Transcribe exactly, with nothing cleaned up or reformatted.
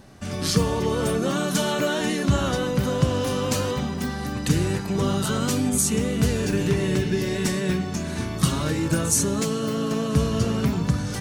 Жолыңа қарайладым, тек маған сенер деп ең, қайдасың?